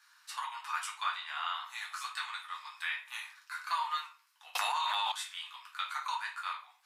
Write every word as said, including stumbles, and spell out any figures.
서로 그럼 봐줄 거 아니냐. 예. 그것 때문에 그런 건데 예. 카카오는 뭐하고 뭐하고 십이인 겁니까? 카카오뱅크하고